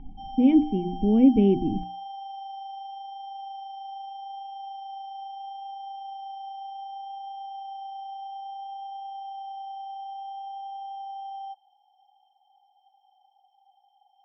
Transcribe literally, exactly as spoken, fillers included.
Nancy's boy baby.